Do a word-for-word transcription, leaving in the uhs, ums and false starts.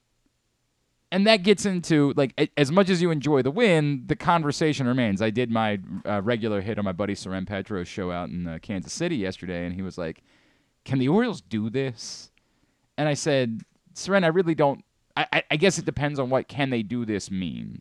And that gets into, like, as much as you enjoy the win, the conversation remains. I did my uh, regular hit on my buddy Soren Petro's show out in uh, Kansas City yesterday, and he was like, can the Orioles do this? And I said, Soren, I really don't. I, I guess it depends on what can they do this mean.